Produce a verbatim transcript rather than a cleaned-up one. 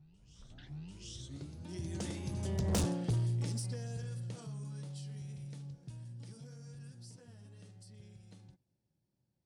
Instead of poetry, you heard obscenity.